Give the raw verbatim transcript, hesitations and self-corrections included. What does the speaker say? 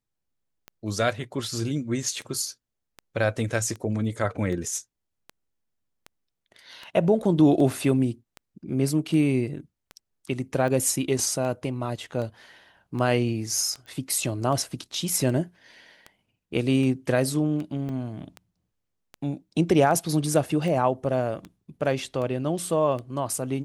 Usar recursos linguísticos para tentar se comunicar com eles. É bom quando o filme, mesmo que ele traga esse- essa temática mais ficcional, essa fictícia, né? Ele traz um, um- um, entre aspas, um desafio real para para a história, não só, nossa, ali-